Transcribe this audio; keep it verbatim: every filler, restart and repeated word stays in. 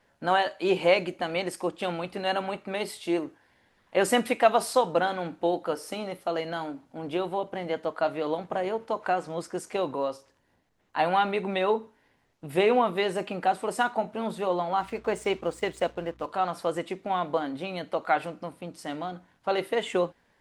Não é, e reggae também, eles curtiam muito e não era muito meu estilo. Eu sempre ficava sobrando um pouco assim, né? E falei, não, um dia eu vou aprender a tocar violão para eu tocar as músicas que eu gosto. Aí um amigo meu veio uma vez aqui em casa e falou assim, ah, comprei uns violão lá, fica com esse aí pra você, pra você aprender a tocar, nós fazer tipo uma bandinha, tocar junto no fim de semana. Falei, fechou.